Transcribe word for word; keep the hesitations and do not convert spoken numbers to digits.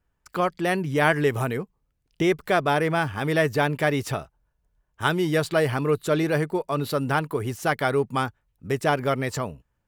Scotland Yardley भन्यो, 'टेपका बारेमा हामीलाई जानकारी छ। हामी यसलाई हाम्रो चलिरहेको अनुसन्धानको हिस्साका रूपमा विचार गर्नेछौँ।'